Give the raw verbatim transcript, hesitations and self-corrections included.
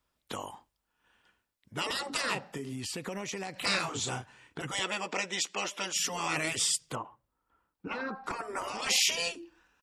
Domandategli se conosce la causa per cui avevo predisposto il suo arresto. La conosci?